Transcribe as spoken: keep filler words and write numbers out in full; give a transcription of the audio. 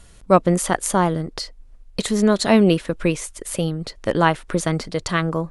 Robin sat silent. It was not only for priests, it seemed, that life presented a tangle.